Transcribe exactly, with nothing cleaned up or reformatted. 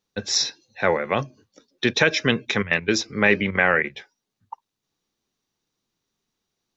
However, detachment commanders may be married.